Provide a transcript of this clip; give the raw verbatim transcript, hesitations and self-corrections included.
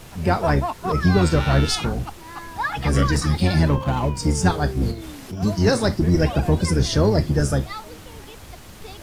got like, like he goes to a private school because he just he can't handle crowds. He's not like me. He, he does like to be like the focus of the show. Like he does like